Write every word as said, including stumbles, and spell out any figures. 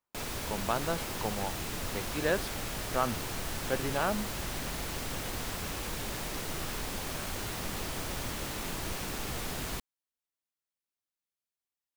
con bandas como The Killers, Franz Ferdinand,